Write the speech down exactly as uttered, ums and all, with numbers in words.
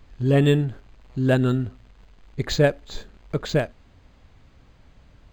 Lenin, Lennon, accept, accept.